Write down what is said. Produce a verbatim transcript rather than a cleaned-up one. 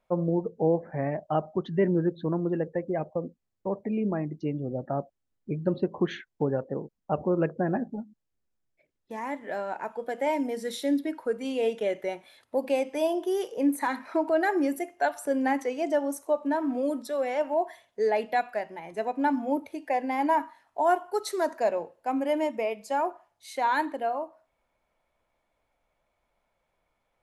तो mood off है, आप कुछ देर म्यूजिक सुनो, मुझे लगता है कि आपका टोटली माइंड चेंज हो जाता है, आप एकदम से खुश हो जाते हो। आपको लगता है ना ऐसा? यार अ, आपको पता है म्यूजिशियंस भी खुद ही यही कहते हैं। वो कहते हैं कि इंसानों को ना म्यूजिक तब सुनना चाहिए जब उसको अपना मूड जो है वो लाइट अप करना है, जब अपना मूड ठीक करना है ना। और कुछ मत करो, कमरे में बैठ जाओ, शांत रहो